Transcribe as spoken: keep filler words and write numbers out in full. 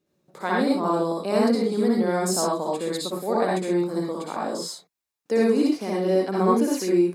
primate model, and in human neuron cell cultures before entering clinical trials. Their lead candidate among the three